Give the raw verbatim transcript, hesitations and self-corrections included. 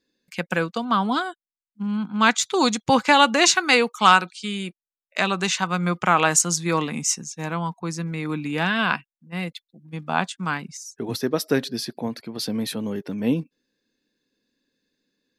que é para eu tomar uma, uma atitude, porque ela deixa meio claro que ela deixava meio pra lá essas violências. Era uma coisa meio ali, ah, né, tipo, me bate mais. Eu gostei bastante desse conto que você mencionou aí também.